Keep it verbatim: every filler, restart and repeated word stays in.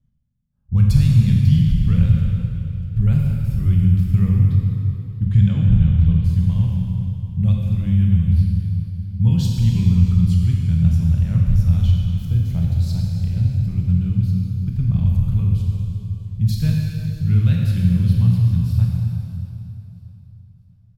When taking a deep breath, breath through your throat, you can open or close your mouth, not through your nose. Most people will constrict their nasal air passage if they try to suck air through the nose with the mouth closed. Instead, relax your nose muscles and suck